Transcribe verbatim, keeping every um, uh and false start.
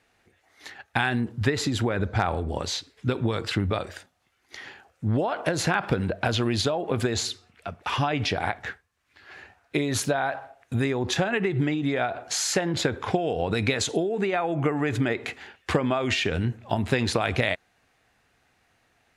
And this is where the power was that worked through both. What has happened as a result of this hijack is that the alternative media center core that gets all the algorithmic promotion on things like X